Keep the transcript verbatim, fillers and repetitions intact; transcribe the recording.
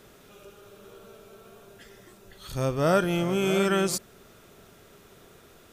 خبری میرسد